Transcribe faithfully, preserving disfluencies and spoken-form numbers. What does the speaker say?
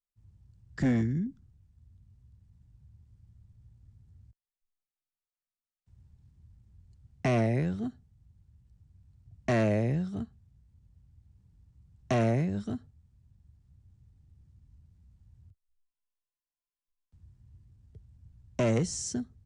그, R, R, R, S,